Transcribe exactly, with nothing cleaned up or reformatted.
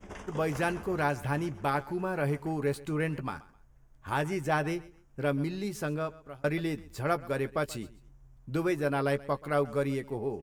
अजरबैजानको राजधानी बाकुमा रहेको रेस्टुरेन्टमा हाजिजादे र मिल्लीसँग प्रहरीले झडप गरेपछि दुवैजनालाई पक्राउ गरिएको हो।